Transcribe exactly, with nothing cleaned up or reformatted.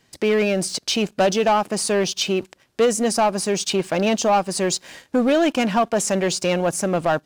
experienced chief budget officers, chief business officers, chief financial officers, who really can help us understand what some of our